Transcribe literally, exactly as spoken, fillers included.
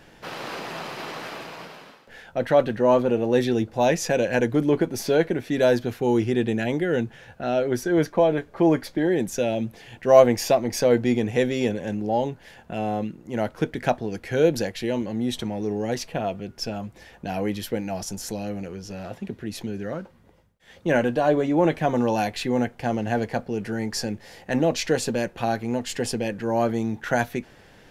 I tried to drive it at a leisurely pace, had a, had a good look at the circuit a few days before we hit it in anger, and uh, it was it was quite a cool experience, um, driving something so big and heavy and, and long. Um, you know, I clipped a couple of the curbs actually. I'm, I'm used to my little race car, but um, no, we just went nice and slow, and it was, uh, I think, a pretty smooth ride. You know, today where you want to come and relax, you want to come and have a couple of drinks and, and not stress about parking, not stress about driving, traffic.